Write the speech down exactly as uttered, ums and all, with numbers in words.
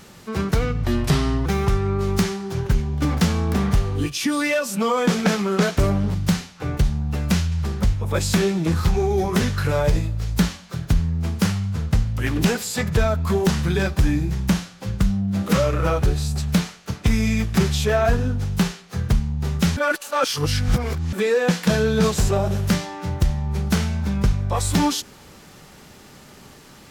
Лечу я знойным летом в осенний хмурый край. При мне всегда куплеты про радость и печаль. Послушай, две колеса, послушай.